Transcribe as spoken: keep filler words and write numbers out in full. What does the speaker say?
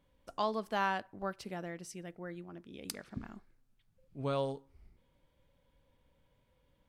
all of that work together to see like where you want to be a year from now? Well,